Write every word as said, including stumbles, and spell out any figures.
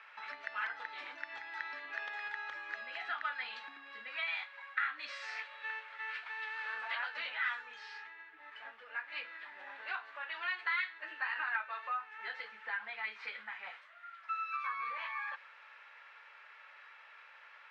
Warep ya. Jenenge sapa nih? Jenenge Anis. Cek jenenge Anis. Untuk lagi. Yuk, kopi mulai tak? Entar ora apa-apa. Ya sik didangne kae sik enak ya. Sambele